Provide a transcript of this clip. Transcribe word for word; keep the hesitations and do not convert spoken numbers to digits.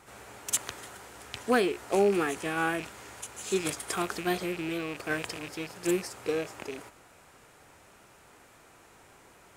Wait, oh my god. He just talked about his middle person, which is disgusting.